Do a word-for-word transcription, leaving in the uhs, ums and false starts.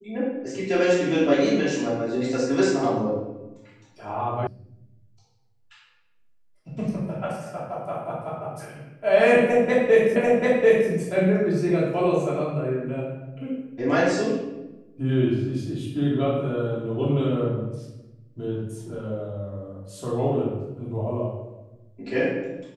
Es gibt ja Menschen, die würden bei jedem Menschen, weil sie nicht das Gewissen haben wollen. Ey, der nimmt mich hier gerade voll auseinander hier, ne? Wen meinst du? Hier, ich, ich, ich spiele gerade äh, eine Runde mit äh, Sir Roland in Brawlhalla. Okay.